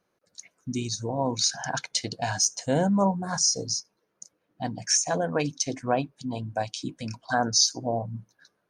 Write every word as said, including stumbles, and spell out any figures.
These walls acted as thermal masses and accelerated ripening by keeping plants warm.